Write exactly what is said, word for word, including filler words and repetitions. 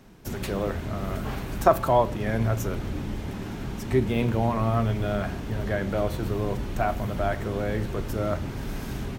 The killer. Uh, tough call at the end. That's a it's a good game going on, and uh, you know, guy embellishes a little tap on the back of the legs, but uh,